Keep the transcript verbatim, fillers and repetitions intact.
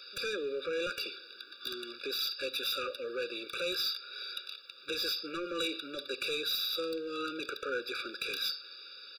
Okay, we were very lucky. Uh, these edges are already in place. This is normally not the case, so uh, let me prepare a different case.